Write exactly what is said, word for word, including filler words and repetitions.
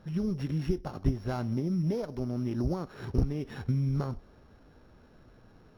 dirigés par des ânes. Mais merde, on en est loin. On est maintenant.